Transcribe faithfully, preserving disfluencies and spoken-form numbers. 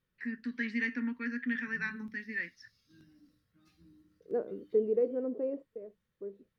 que tu tens direito a uma coisa que na realidade não tens direito. Não, tem direito, mas não tem acesso. Pois